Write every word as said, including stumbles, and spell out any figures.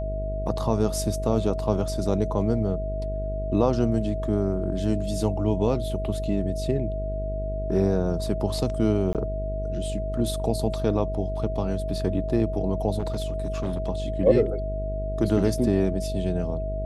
à travers ces stages et à travers ces années quand même, euh, là, je me dis que j'ai une vision globale sur tout ce qui est médecine. Et euh, c'est pour ça que je suis plus concentré là pour préparer une spécialité et pour me concentrer sur quelque chose de Ouais, particulier que parce de que du coup, rester médecine générale.